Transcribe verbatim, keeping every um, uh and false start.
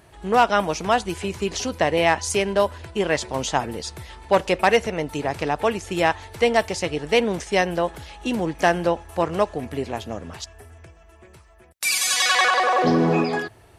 No hagamos más difícil su tarea siendo irresponsables, porque parece mentira que la policía tenga que seguir denunciando y multando por no cumplir las normas.